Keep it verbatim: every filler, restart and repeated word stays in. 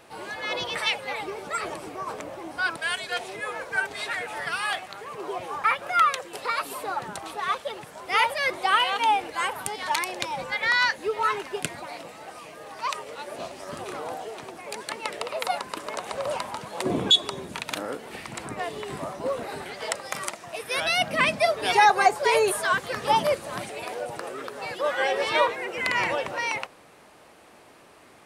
Maddie, that's you. You gotta be there. Hi. I got a pencil, so I can. That's a diamond. That's the diamond. You want to get the diamond? Isn't it kind of weird to play soccer with a diamond?